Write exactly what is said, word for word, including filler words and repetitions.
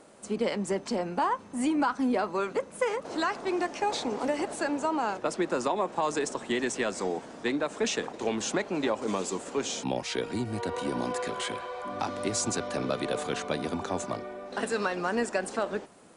Wieder im September? Sie machen ja wohl Witze. Vielleicht wegen der Kirschen und der Hitze im Sommer. Das mit der Sommerpause ist doch jedes Jahr so. Wegen der Frische. Drum schmecken die auch immer so frisch. Moncherie mit der Piemont-Kirsche. Ab ersten September wieder frisch bei Ihrem Kaufmann. Also mein Mann ist ganz verrückt.